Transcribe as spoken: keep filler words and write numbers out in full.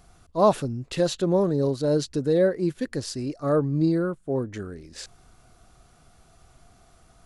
Often, testimonials as to their efficacy are mere forgeries.